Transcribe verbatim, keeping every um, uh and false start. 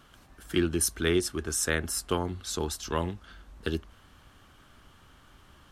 Fill this place with a sandstorm so strong that it